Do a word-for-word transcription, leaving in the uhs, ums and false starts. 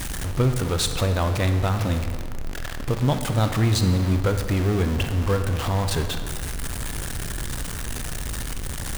Both of us played our game badly, but not for that reason will we both be ruined and broken-hearted.